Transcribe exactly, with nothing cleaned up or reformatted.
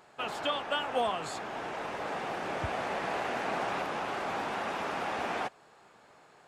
A stop that was.